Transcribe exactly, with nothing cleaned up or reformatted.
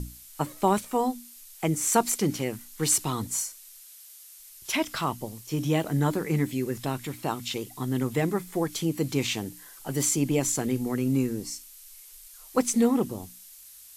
a thoughtful and substantive response. Ted Koppel did yet another interview with Doctor Fauci on the November fourteenth edition of the C B S Sunday Morning News. What's notable